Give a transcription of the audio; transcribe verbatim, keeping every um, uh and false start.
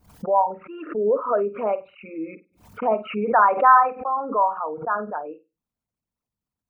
黃師傅去赤柱，赤柱大街幫個後生仔。